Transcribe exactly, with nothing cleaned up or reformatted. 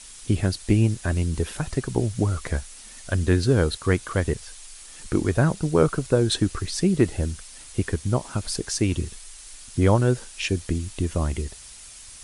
He has been an indefatigable worker and deserves great credit, but without the work of those who preceded him, he could not have succeeded. The honours should be divided.